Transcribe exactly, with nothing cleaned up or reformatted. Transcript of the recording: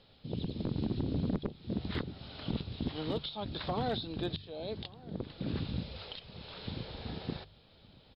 It looks like the fire's in good shape.